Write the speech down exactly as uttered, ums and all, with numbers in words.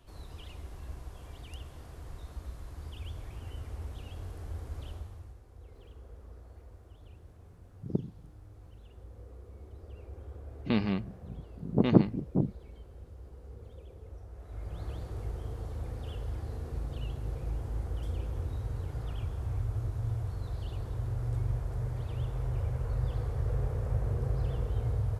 Hı hı. Hı hı.